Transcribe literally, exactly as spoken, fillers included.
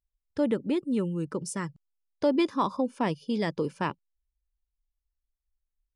Tôi được biết nhiều người cộng sản. Tôi biết họ không phải khi là tội phạm.